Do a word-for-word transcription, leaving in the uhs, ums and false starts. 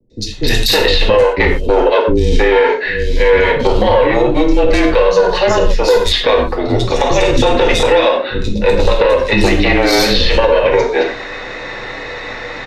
実写にしまう傾向があって、えーとまあ、養分法というか、その唐津の近く、まあ、唐津の辺りから、えーとまた別行ける島があるんです。